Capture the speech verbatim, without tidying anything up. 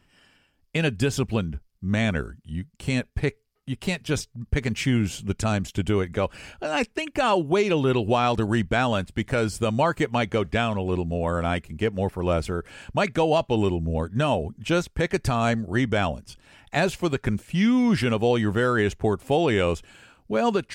in a disciplined manner. You can't pick You can't just pick and choose the times to do it. Go, I think I'll wait a little while to rebalance because the market might go down a little more and I can get more for less, or might go up a little more. No, just pick a time, rebalance. As for the confusion of all your various portfolios, well, the